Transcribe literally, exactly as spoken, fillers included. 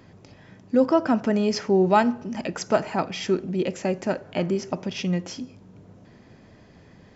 local companies who want expert help should be excited at this opportunity